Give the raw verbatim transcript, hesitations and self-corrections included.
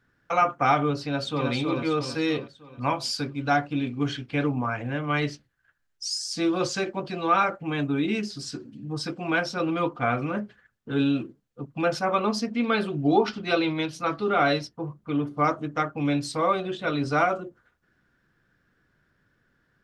palatável assim na sua língua, que você, nossa, que dá aquele gosto que quero mais, né? Mas se você continuar comendo isso, se- você começa, no meu caso, né? Eu, eu começava a não sentir mais o gosto de alimentos naturais, por, pelo fato de estar comendo só industrializado.